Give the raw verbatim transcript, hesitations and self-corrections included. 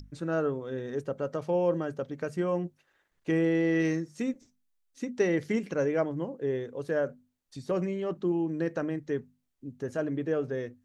mencionar eh, esta plataforma, esta aplicación, que sí, sí te filtra, digamos, ¿no? Eh, o sea, si sos niño, tú netamente te salen videos de